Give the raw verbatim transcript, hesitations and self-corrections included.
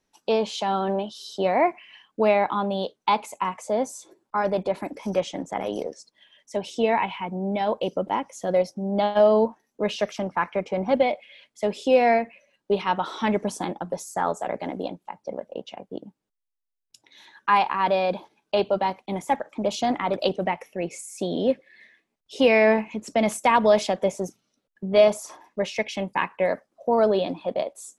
is shown here, where on the x-axis are the different conditions that I used. So here I had no ApoBec, so there's no restriction factor to inhibit. So here we have one hundred percent of the cells that are going to be infected with H I V. I added ApoBec in a separate condition, added ApoBec three C. Here it's been established that this is this restriction factor poorly inhibits